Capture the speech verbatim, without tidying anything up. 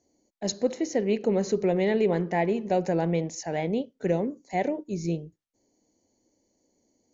Es pot fer servir com a suplement alimentari dels elements seleni, crom, ferro i zinc.